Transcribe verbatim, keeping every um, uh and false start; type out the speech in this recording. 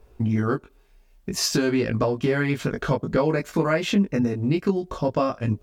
in Europe, with Serbia and Bulgaria for the copper gold exploration, and then nickel, copper, and